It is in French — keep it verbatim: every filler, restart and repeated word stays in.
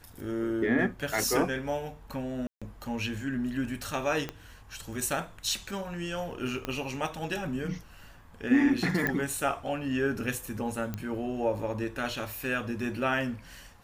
Euh, okay, personnellement, quand, quand j'ai vu le milieu du travail, je trouvais ça un petit peu ennuyant. Je, genre, je m'attendais à mieux. Et j'ai trouvé ça ennuyeux de rester dans un bureau, avoir des tâches à faire, des deadlines.